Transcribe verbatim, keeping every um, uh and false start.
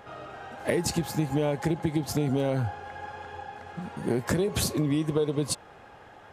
AIDS gibt es nicht mehr, Grippe gibt es nicht mehr, Krebs in jeder Beziehung.